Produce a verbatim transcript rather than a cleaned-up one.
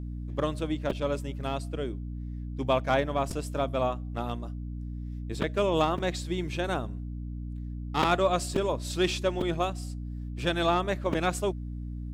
bronzových a železných nástrojů. Tubal Kájinová sestra byla Naama. Řekl Lámech svým ženám, Ádo a Silo, slyšte můj hlas. Ženy Lámechovi naslouchají.